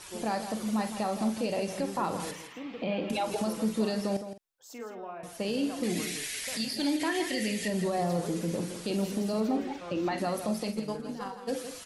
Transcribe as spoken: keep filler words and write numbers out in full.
prática, por mais que elas não queiram, é isso que eu falo. É, em algumas culturas um conceito, isso não está representando elas, entendeu? Porque no fundo elas não têm, mas elas estão sendo dominadas